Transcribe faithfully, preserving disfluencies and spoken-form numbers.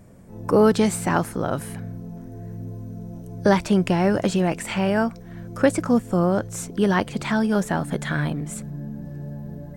Gorgeous self-love. Letting go as you exhale, critical thoughts you like to tell yourself at times.